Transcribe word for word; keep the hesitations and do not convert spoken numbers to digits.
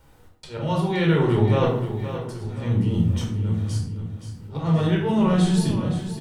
영화 소개를 우리 오다 선생님이 준비를 했습니다. 한번 일본어로 하실 수 있나요?